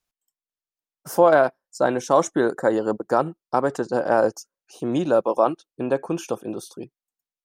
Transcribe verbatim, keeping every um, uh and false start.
Bevor er seine Schauspielkarriere begann, arbeitete er als Chemielaborant in der Kunststoffindustrie.